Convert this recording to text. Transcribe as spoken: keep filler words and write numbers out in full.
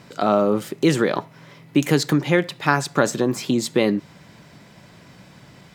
of Israel, because compared to past presidents, he's been